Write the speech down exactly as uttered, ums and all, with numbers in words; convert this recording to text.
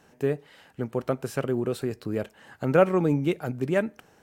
Lo importante es ser riguroso y estudiar. Adrián Romengue, Adrián